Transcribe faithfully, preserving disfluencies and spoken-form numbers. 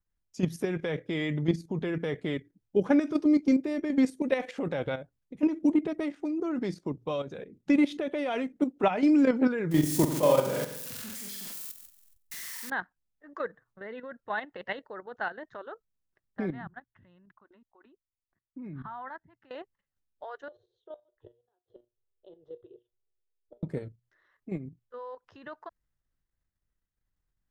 চিপসের প্যাকেট, বিস্কুটের প্যাকেট। ওখানে তো তুমি কিনতে যাবে বিস্কুট একশো টাকা, এখানে কুড়ি টাকায় সুন্দর বিস্কুট পাওয়া যায়, তিরিশ টাকায় আরেকটু প্রাইম লেভেলের বিস্কুট পাওয়া যায়। না, গুড, ভেরি গুড পয়েন্ট। এটাই করব তাহলে। চলো তাহলে আমরা ট্রেন করে করি। হাওড়া থেকে অজস্র ট্রেন আছে এনজেপির। ওকে, তো কিরকম